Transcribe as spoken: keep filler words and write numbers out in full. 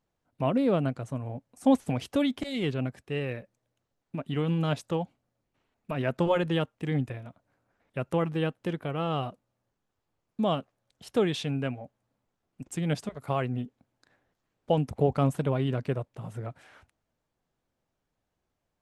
まあ、あるいはなんかその、そもそも一人経営じゃなくて、まあ、いろんな人、まあ、雇われでやってるみたいな。雇われでやってるから、まあ、一人死んでも、次の人が代わりにポンと交換すればいいだけだったはずが、